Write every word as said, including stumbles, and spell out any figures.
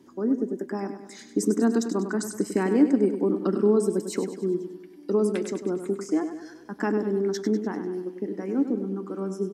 ходит. Это такая, несмотря на то, что вам кажется это фиолетовый, он розово-теплый, розовая теплая фуксия, а камера немножко неправильно его передает, он намного розовый.